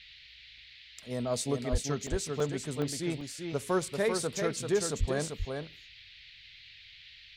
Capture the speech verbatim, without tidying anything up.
in us looking at church discipline, because we see the first case of church discipline